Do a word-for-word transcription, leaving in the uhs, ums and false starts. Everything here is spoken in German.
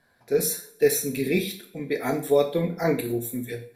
dessen Gericht um Beantwortung angerufen wird.